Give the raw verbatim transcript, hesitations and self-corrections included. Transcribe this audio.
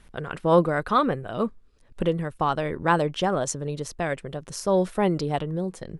Not vulgar or common, though," put in her father, rather jealous of any disparagement of the sole friend he had in Milton.